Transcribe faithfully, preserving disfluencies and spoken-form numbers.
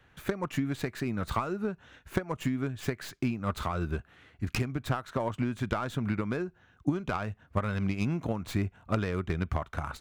femogtyve seks enogtredive, femogtyve seks enogtredive. Et kæmpe tak skal også lyde til dig, som lytter med. Uden dig var der nemlig ingen grund til at lave denne podcast.